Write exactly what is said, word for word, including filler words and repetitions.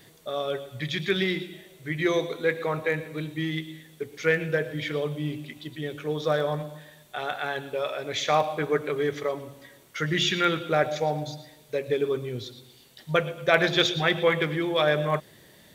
uh, digitally video-led content will be the trend that we should all be keeping a close eye on, uh, and, uh, and a sharp pivot away from traditional platforms that deliver news. But that is just my point of view. I am not